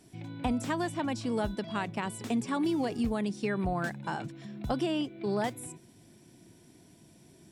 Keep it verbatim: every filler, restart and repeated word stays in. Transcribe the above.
And tell us how much you love the podcast and tell me what you want to hear more of. Okay, let's